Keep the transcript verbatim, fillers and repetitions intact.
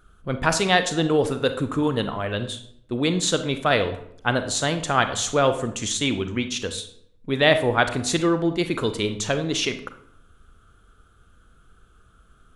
When passing out to the north of the Kerguelen Islands, the wind suddenly failed, and at the same time a swell from to seaward reached us. We therefore had considerable difficulty in towing the ship